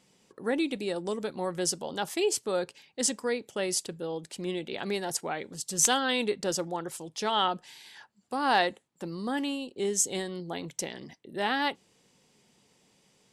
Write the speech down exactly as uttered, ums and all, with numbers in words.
ready to be a little bit more visible. Now, Facebook is a great place to build community. I mean, that's why it was designed. It does a wonderful job, but the money is in LinkedIn. That